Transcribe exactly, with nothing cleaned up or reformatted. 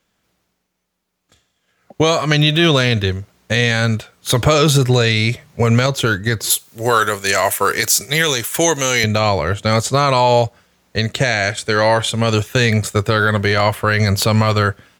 Well, I mean, you do land him, and supposedly when Meltzer gets word of the offer, it's nearly four million dollars. Now, it's not all in cash. There are some other things that they're going to be offering and some other